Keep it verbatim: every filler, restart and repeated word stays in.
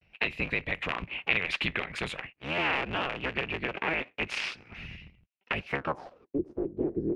I think they picked wrong. Anyways, keep going. So sorry. Yeah, no, you're good. You're good. I it's I think of.